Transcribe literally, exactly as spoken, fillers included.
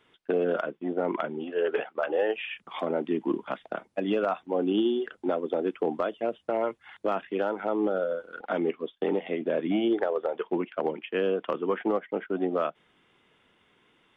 عزیزم امیر بهمنش خواننده گروه هستم، علی رحمانی نوازنده تنبک هستم و اخیراً هم امیر حسین حیدری نوازنده خوب کمانچه تازه باشون آشنا شدیم و